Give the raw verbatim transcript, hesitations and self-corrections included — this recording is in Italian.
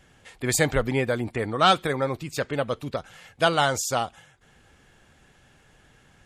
deve sempre avvenire dall'interno. L'altra è una notizia appena battuta dall'ANSA.